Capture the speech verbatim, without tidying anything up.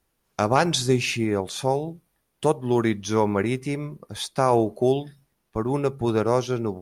Abans d'eixir el sol, tot l'horitzó marítim està ocult per una poderosa núvol.